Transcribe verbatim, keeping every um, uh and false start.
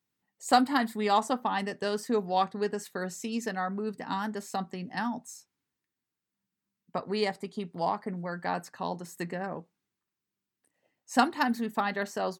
Sometimes we also find that those who have walked with us for a season are moved on to something else. But we have to keep walking where God's called us to go. Sometimes we find ourselves